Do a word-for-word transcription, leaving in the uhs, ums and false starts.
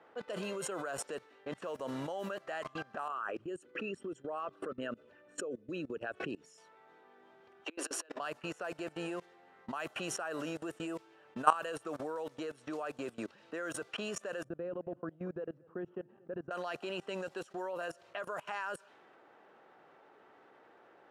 that he was arrested until the moment that he died. His peace was robbed from him so we would have peace. Jesus said, my peace I give to you, my peace I leave with you, not as the world gives do I give you. There is a peace that is available for you that is a Christian, that is unlike anything that this world has ever has.